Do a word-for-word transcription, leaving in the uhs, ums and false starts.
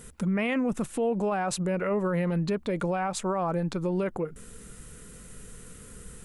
The man with the full glass bent over him and dipped a glass rod into the liquid.